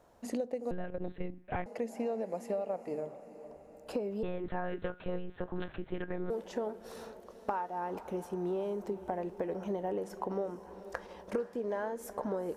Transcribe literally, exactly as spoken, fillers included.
Sí lo tengo. Claro, no sé. Ha crecido demasiado rápido. Qué bien, ¿sabes? Yo que he visto como es que sirve mucho para el crecimiento y para el pelo en general. Es como rutinas como de